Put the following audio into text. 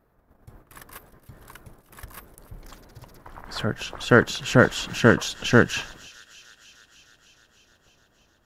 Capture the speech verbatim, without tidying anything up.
Search, search, search, search, search.